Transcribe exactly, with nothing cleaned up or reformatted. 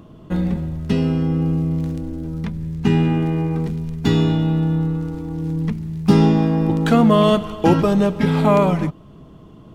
Well, come on, open up your heart.